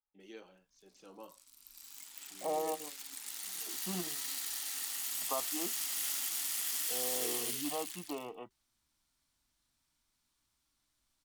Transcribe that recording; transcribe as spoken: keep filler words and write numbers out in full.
Meilleur, hein, sincèrement. Euh, sur le papier, euh, United est, est